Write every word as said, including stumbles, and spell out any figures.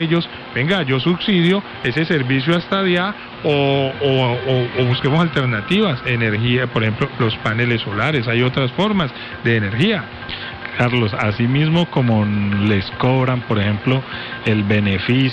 ellos, venga, yo subsidio ese servicio hasta allá o, o, o, o busquemos alternativas, energía, por ejemplo, los paneles solares, hay otras formas de energía. Carlos, asimismo como les cobran, por ejemplo, el beneficio